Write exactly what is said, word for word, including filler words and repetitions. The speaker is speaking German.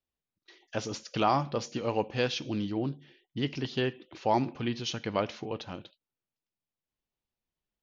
Es ist klar, dass die Europäische Union jegliche Form politischer Gewalt verurteilt.